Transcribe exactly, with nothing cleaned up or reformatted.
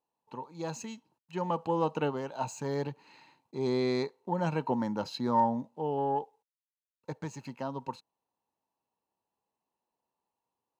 Y así yo me puedo atrever a hacer eh, una recomendación o especificando por